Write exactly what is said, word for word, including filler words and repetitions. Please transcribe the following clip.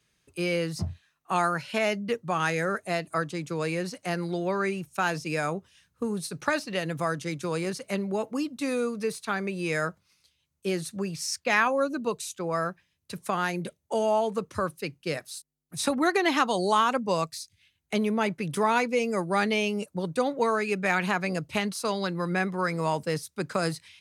is our head buyer at R J Julia's, and Lori Fazio, who's the president of R J Julia's. And what we do this time of year is we scour the bookstore to find all the perfect gifts. So we're going to have a lot of books, and you might be driving or running. Well, don't worry about having a pencil and remembering all this, because